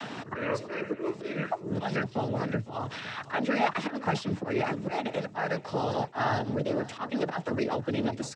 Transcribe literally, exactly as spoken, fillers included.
It's wonderful, wonderful. Andrea, I have a question for you. I read an article um, where they were talking about the reopening of the